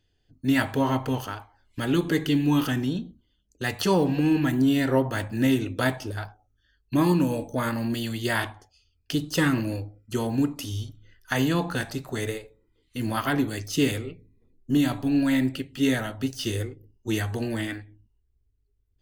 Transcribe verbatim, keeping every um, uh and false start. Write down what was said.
ni apoka apoka malube ki mwaka ni laco mo manyere Robert Neil Butler ma ono kwano miyo yat ki cango jo muti ayoka ti kwede i mwaka libe acel mia abungwen ki pyera abicel wi abungwen.